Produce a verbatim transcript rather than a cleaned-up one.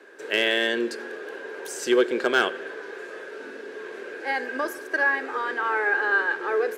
and see what can come out. And most of the time on our uh, our website,